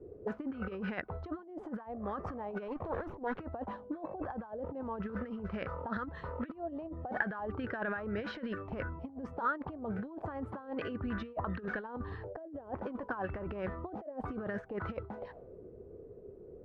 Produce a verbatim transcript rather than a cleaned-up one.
उसे दी गई है। जब उन्हें सजाए मौत सुनाई गई तो उस मौके पर वो खुद अदालत में मौजूद नहीं थे, ताहम वीडियो लिंक पर अदालती कार्रवाई में शरीक थे। हिंदुस्तान के मकबूल साइंसदान ए पी जे अब्दुल कलाम कल रात इंतकाल कर गए। वो तिरासी बरस के थे।